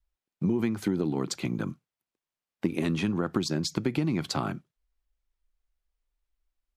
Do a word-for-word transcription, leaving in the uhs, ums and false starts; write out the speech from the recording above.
moving through the Lord's kingdom. The engine represents the beginning of time.